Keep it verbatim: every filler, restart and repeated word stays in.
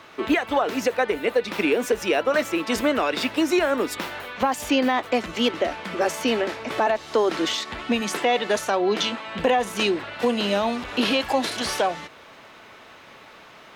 E atualize a caderneta de crianças e adolescentes menores de quinze anos. Vacina é vida. Vacina é para todos. Ministério da Saúde, Brasil, União e Reconstrução.